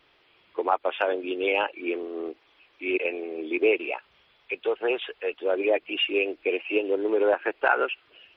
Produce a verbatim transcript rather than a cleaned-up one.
como ha pasado en Guinea y en, y en Liberia. Entonces, eh, todavía aquí siguen creciendo el número de afectados